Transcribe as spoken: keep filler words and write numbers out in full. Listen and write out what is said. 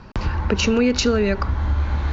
почему я человек